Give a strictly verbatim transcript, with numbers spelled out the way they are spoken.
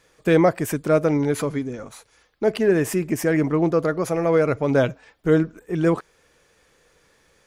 temas que se tratan en esos videos. No quiere decir que si alguien pregunta otra cosa no la voy a responder, pero el, el